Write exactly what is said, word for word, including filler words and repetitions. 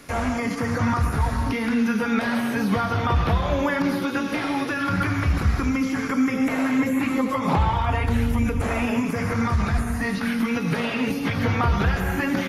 Taking my smoke into the masses, writing my poems for the few that look at me, took to me, shook at me, killing me, seeking from heartache, from the pain, taking my message from the veins, speaking my lesson.